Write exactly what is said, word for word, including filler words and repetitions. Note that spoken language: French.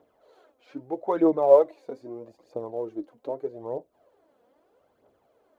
Je suis beaucoup allé au Maroc, ça c'est une- c'est un endroit où je vais tout le temps quasiment.